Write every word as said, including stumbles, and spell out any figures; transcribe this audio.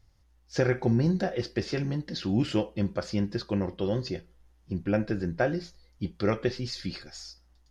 Se recomienda especialmente su uso en pacientes con ortodoncia, implantes dentales y prótesis fijas.